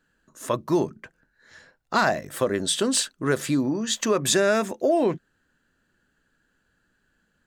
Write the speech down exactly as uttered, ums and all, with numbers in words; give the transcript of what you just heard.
for good. I, for instance, refuse to observe all